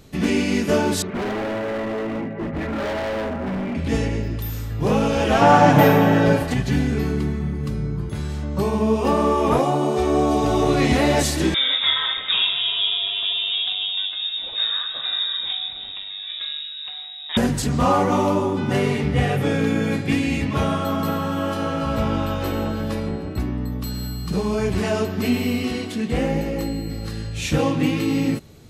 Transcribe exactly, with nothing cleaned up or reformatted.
Neither what I have to do. Oh, oh, oh yes. To and tomorrow may never be mine. Lord, help me today. Show me